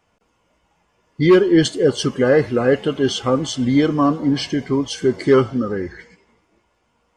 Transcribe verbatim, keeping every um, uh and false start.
Hier ist er zugleich Leiter des Hans-Liermann-Instituts für Kirchenrecht.